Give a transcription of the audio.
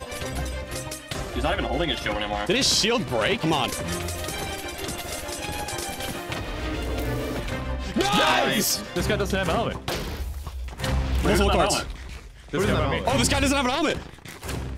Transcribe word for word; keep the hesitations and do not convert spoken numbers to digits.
He's not even holding his shield anymore. Did his shield break? Come on. Nice! This guy doesn't have a helmet. Multiple cards. This guy oh, this guy doesn't have an helmet.